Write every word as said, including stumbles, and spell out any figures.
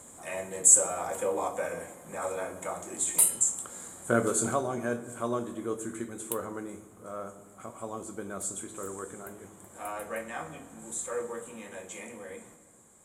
and it's uh, I feel a lot better now that I've gone through these treatments. Fabulous. And how long had how long did you go through treatments for? How many? Uh, how, how long has it been now since we started working on you? Uh, right now, we started working in uh, January.